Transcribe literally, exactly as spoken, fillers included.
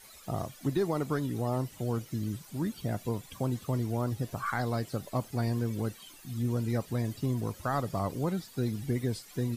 Uh, we did want to bring you on for the recap of twenty twenty-one, hit the highlights of Upland and what you and the Upland team were proud about. What is the biggest thing